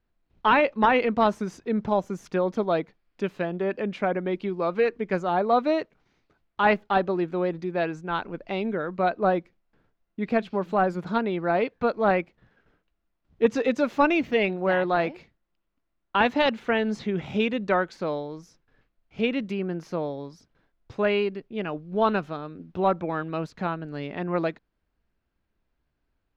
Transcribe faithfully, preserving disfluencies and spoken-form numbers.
I my impulse is impulse is still to like defend it and try to make you love it because I love it. I I believe the way to do that is not with anger, but like you catch more flies with honey, right? But like it's it's a funny thing where exactly. like I've had friends who hated Dark Souls, hated Demon Souls, played, you know, one of them, Bloodborne most commonly, and were like,